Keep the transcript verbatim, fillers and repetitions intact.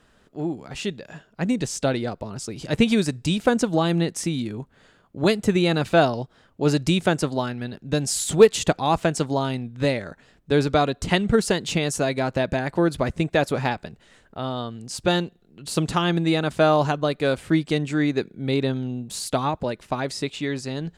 Ooh, I should, I need to study up, honestly. I think he was a defensive lineman at C U, went to the N F L, was a defensive lineman, then switched to offensive line there. There's about a ten percent chance that I got that backwards, but I think that's what happened. Um, spent some time in the N F L, had like a freak injury that made him stop like five, six years in.